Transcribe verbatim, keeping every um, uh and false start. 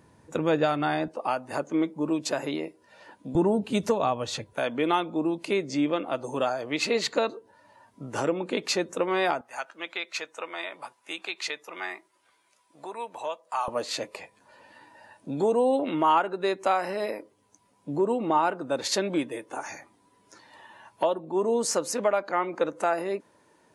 क्षेत्र में जाना है तो आध्यात्मिक गुरु चाहिए। गुरु की तो आवश्यकता है, बिना गुरु के जीवन अधूरा है। विशेषकर धर्म के क्षेत्र में, आध्यात्म के क्षेत्र में, भक्ति के क्षेत्र में गुरु बहुत आवश्यक है। गुरु मार्ग देता है, गुरु मार्गदर्शन भी देता है, और गुरु सबसे बड़ा काम करता है